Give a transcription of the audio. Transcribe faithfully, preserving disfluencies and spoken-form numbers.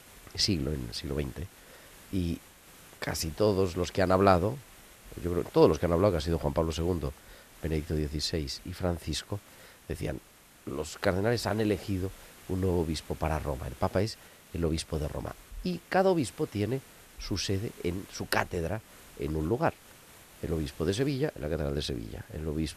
siglo, en el siglo veinte, y casi todos los que han hablado, yo creo todos los que han hablado, que ha sido Juan Pablo segundo, Benedicto dieciséis y Francisco, decían, los cardenales han elegido un nuevo obispo para Roma, el Papa es el obispo de Roma, y cada obispo tiene su sede en su cátedra en un lugar. El obispo de Sevilla, en la catedral de Sevilla, el obispo